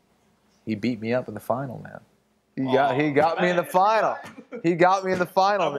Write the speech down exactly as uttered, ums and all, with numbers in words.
He beat me up in the final, man. He got, oh, he got me in the final. He got me in the final.